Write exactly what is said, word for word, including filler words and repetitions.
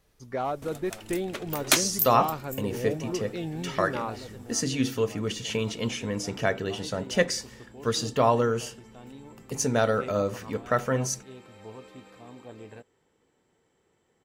Stop and a fifty tick target. This is useful if you wish to change instruments and calculations on ticks versus dollars. It's a matter of your preference.